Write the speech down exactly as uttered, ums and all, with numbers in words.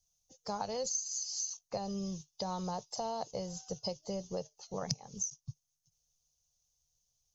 Goddess Skandamata is depicted with four hands.